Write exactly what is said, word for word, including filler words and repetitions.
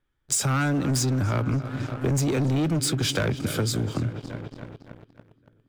Zahlen im Sinn haben, wenn sie ihr Leben zu gestalten versuchen.